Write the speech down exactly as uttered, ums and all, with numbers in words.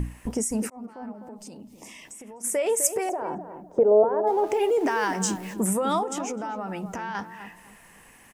que se informaram um pouquinho. Se você esperar que lá na maternidade vão te ajudar a amamentar,